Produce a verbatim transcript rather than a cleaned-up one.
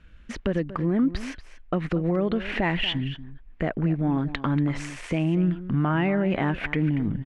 but a glimpse of the world of fashion that we want on this same miry afternoon.